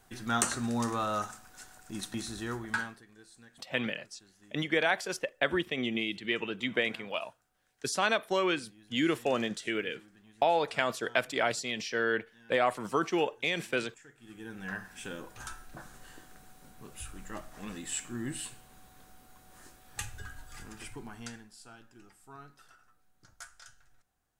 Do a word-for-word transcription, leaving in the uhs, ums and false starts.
To mount some more of uh, these pieces here, we're mounting this next ten minutes, and you get access to everything you need to be able to do banking well. The sign-up flow is beautiful and intuitive. All accounts are F D I C insured. They offer virtual and physical. Tricky to get in there, so whoops, we dropped one of these screws. I'll just put my hand inside through the front.